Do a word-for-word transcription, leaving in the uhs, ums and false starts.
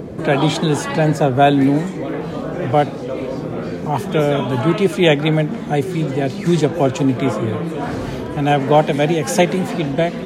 Traditional strands are well known, but after the duty-free agreement, I feel there are huge opportunities here. And I've got a very exciting feedback